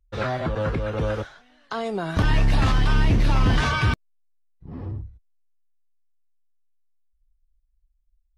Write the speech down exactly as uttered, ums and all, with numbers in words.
I'm a icon, icon.